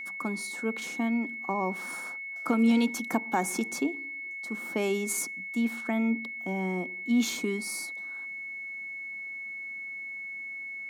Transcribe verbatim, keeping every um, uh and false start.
construction of community capacity to face different uh, issues